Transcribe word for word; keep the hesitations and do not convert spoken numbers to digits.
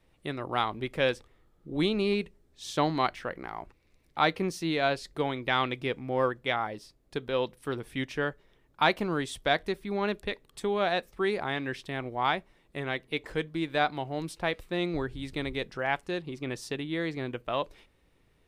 in the round because we need so much right now. I can see us going down to get more guys to build for the future. I can respect if you want to pick Tua at three. I understand why. And I, it could be that Mahomes type thing where he's going to get drafted. He's going to sit a year. He's going to develop.